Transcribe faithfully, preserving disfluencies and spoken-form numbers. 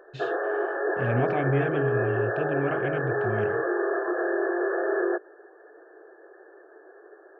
آه، مطعم بيعمل طاجن ورق عنب بالكوارع.